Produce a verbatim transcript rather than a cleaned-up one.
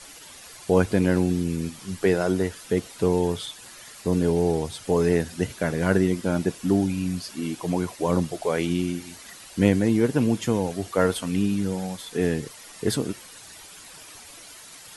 Podés tener un, un pedal de efectos donde vos podés descargar directamente plugins y como que jugar un poco ahí. Me, me divierte mucho buscar sonidos. eh, eso,